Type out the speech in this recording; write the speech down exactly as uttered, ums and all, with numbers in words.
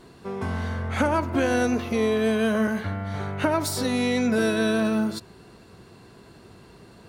I've been here, I've seen this.